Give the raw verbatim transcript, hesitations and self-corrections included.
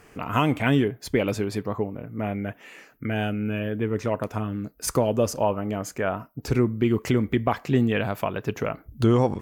Han kan ju spela sig ur situationer, men, men det är väl klart att han skadas av en ganska trubbig och klumpig backlinje i det här fallet, det tror jag. Du har